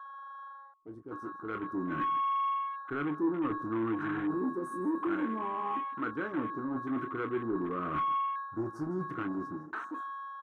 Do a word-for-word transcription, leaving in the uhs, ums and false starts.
おじかつ比べていない。比べているのは昨日の自分。いいですね、これも。まあ、ジャイアンは昨日の自分と比べるよりは、別にって感じですね。